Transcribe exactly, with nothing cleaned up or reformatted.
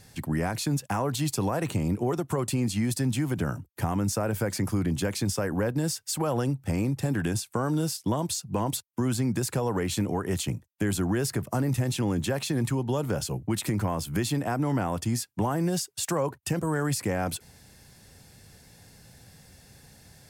reactions, allergies to lidocaine, or the proteins used in Juvederm. Common side effects include injection site redness, swelling, pain, tenderness, firmness, lumps, bumps, bruising, discoloration, or itching. There's a risk of unintentional injection into a blood vessel, which can cause vision abnormalities, blindness, stroke, temporary scabs,